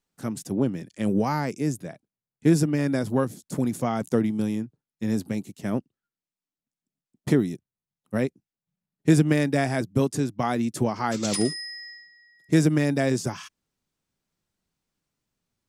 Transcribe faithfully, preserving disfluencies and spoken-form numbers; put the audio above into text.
comes to women. And why is that? Here's a man that's worth twenty-five, thirty million in his bank account, period, right? Here's a man that has built his body to a high level. Here's a man that is a